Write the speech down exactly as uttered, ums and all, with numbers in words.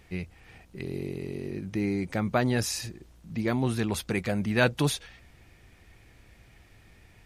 eh, eh, de campañas, digamos, de los precandidatos.